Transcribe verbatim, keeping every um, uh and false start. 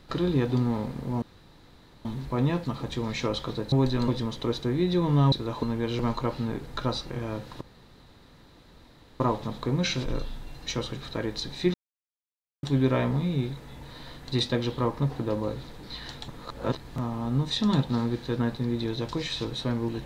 Крылья, я думаю, вам понятно. Хочу вам еще рассказать. Вводим, вводим устройство видео на заход, нажимаем красный, крас, э, правой кнопкой мыши. Еще раз хочу повториться. Фильтр выбираем и здесь также правой кнопкой добавить. А, ну все, наверное, на этом видео закончится. С вами был